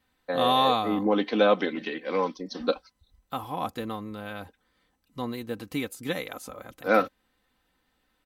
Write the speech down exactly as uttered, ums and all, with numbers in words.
ah. i molekylärbiologi eller någonting sånt där. Jaha, att det är någon, eh, någon identitetsgrej alltså, helt enkelt. Ja.